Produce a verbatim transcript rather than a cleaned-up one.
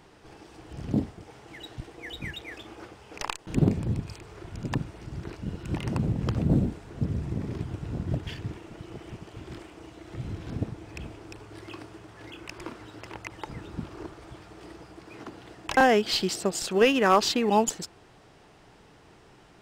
She's so sweet, all she wants is